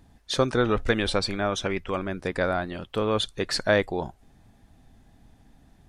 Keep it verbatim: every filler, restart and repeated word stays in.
Son tres los premios asignados habitualmente cada año, todos ex aequo.